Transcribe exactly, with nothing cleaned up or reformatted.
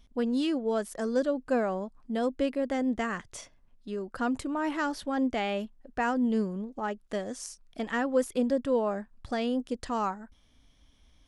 When you was a little girl, no bigger than that, you come to my house one day about noon like this, and I was in the door playing guitar.